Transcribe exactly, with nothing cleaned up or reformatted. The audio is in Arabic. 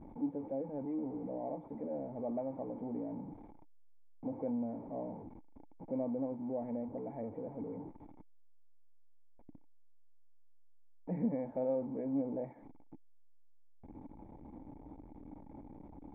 انت بتاعتها دي، ولو عرفت كده هبلغك على طول يعني. ممكن اه ممكن نقعد لنا اسبوع هناك ولا حاجة كده حلوين. خلاص بإذن الله.